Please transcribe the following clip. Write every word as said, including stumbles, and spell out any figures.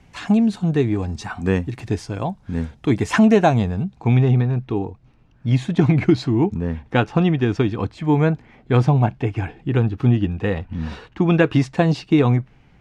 상임선대위원장 네. 이렇게 됐어요. 네. 또 이게 상대당에는 국민의힘에는 또 이수정 교수가 네. 선임이 돼서 이제 어찌 보면 여성 맞대결 이런 분위기인데 음. 두 분 다 비슷한 시기에 영입